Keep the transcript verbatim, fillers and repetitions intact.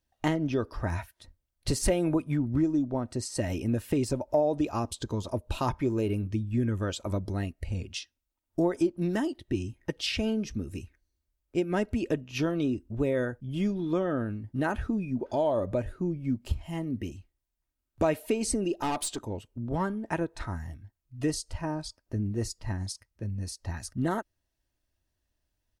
and your craft to saying what you really want to say in the face of all the obstacles of populating the universe of a blank page. Or it might be a change movie. It might be a journey where you learn not who you are, but who you can be. By facing the obstacles one at a time, this task, then this task, then this task. Not